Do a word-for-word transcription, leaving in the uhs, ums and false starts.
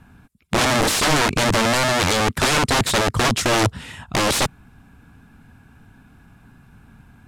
While similar in the meaning and context and cultural uh,